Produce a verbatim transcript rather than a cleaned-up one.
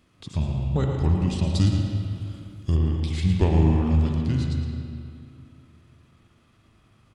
enfin, ouais. problème de santé, euh, qui finit par euh, l'invalider.